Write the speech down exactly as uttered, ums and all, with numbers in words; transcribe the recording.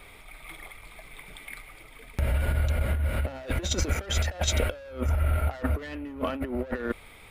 Uh, this is the first test of our brand new underwater